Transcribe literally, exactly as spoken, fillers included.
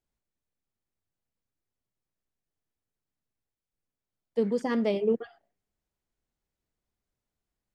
Từ Busan về luôn.